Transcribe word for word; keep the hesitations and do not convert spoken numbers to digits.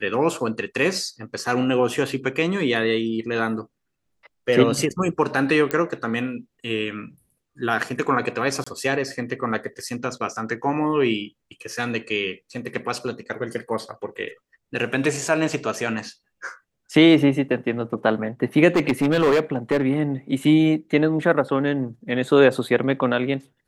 entre dos o entre tres, empezar un negocio así pequeño y ya de ahí irle dando. Pero sí, sí es muy importante, yo creo que también eh, la gente con la que te vayas a asociar es gente con la que te sientas bastante cómodo y, y que sean de que gente que puedas platicar cualquier cosa, porque de repente sí salen situaciones. Sí, sí, sí, te entiendo totalmente. Fíjate que sí me lo voy a plantear bien y sí, tienes mucha razón en, en eso de asociarme con alguien